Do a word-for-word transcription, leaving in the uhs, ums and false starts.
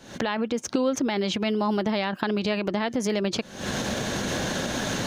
private schools management Mohammad हयात Khan media के बताया जिले में